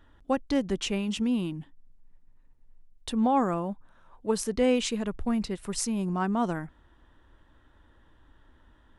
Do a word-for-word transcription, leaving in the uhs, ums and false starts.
What did the change mean? Tomorrow was the day she had appointed for seeing my mother.